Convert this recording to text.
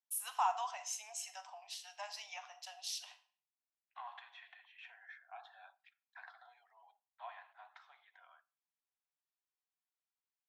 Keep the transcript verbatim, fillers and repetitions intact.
死法都很新奇的同时，但是也很真实。哦，对对对，确实是，而且他可能有时候导演他特意的